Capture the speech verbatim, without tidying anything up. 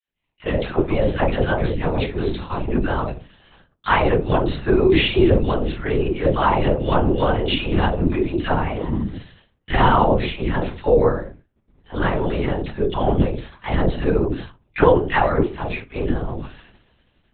And it took me a second to understand what she was talking about. I had won two, she had won three. If I had won one and she hadn't, we'd be tied. Now she had four, and I only had two. Only I had two. You'll never touch me now.